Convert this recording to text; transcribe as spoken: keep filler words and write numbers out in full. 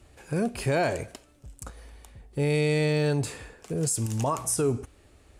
Okay. And this matzo